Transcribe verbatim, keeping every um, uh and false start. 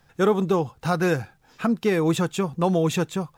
여러분도 다들 함께 오셨죠? 넘어오셨죠?